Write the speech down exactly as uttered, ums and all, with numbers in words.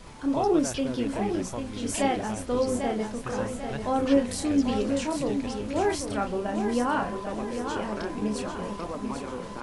I'm always thinking for you, he said as though with a little cry, or we'll soon be in trouble, worse trouble than we are, she added miserably.